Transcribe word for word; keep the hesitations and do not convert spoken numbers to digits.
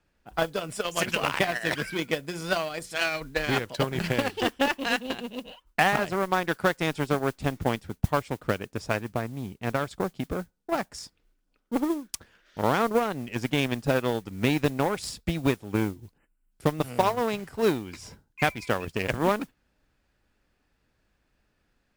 I've done so much podcasting this weekend. This is how I sound now. We have Tony Page. As Hi. a reminder, correct answers are worth ten points with partial credit decided by me and our scorekeeper, Lex. Woohoo! Round one is a game entitled May the Norse Be With Lou. From the mm. following clues, happy Star Wars Day, everyone.